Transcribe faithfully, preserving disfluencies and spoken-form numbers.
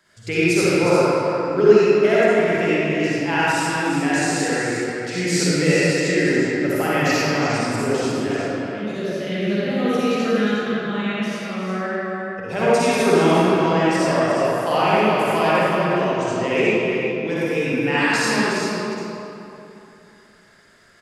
Days of work, really everything is absolutely necessary to submit to the financial crimes enforcement code. Interesting. The penalties for non-compliance are? The penalties for non-compliance are a fine of five hundred dollars a day with a maximum